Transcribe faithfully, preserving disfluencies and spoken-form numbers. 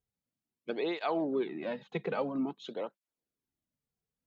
طب ايه اول يعني تفتكر اول ماتش جربت